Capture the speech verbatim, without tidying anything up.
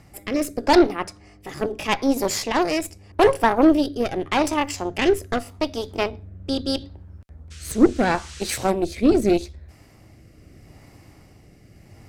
was alles begonnen hat, warum K I so schlau ist und warum wir ihr im Alltag schon ganz oft begegnen. Piep, piep. Super, ich freue mich riesig.